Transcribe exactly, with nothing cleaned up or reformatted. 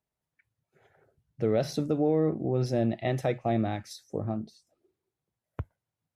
The rest of the war was an anticlimax for Hunt.